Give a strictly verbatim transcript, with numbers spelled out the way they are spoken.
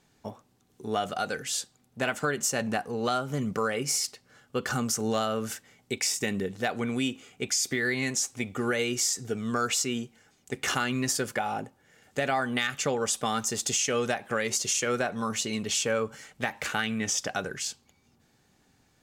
love others. That I've heard it said that love embraced becomes love extended. That when we experience the grace, the mercy, the kindness of God, that our natural response is to show that grace, to show that mercy, and to show that kindness to others.